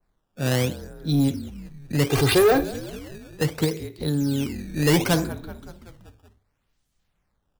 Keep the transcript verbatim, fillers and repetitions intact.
Eh, y lo que sucede es que el, le buscan